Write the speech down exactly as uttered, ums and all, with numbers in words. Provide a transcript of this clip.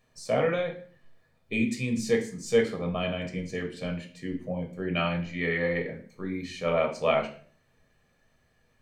Saturday, eighteen, six, and six with a nine nineteen save percentage, two point three nine G A A, and three shutouts last.